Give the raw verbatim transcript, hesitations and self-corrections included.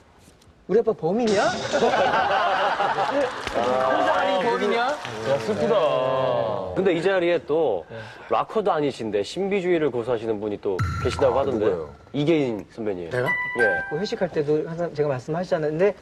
우리 아빠 범인이야? 혼자 아닌 범인이야? 야, 슬프다. 근데 이 자리에 또 락커도 아니신데 신비주의를 고수하시는 분이 또 계시다고 아, 하던데. 누구예요? 이계인 선배님. 내가? 예. 뭐 회식할 때도 항상 제가 말씀하시잖아요. 근데